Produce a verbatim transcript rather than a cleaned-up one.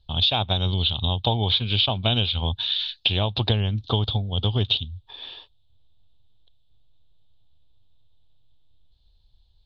啊，下班的路上，然后包括我甚至上班的时候，只要不跟人沟通，我都会听。